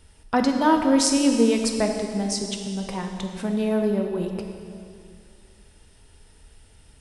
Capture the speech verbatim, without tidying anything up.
I did not receive the expected message from the captain for nearly a week.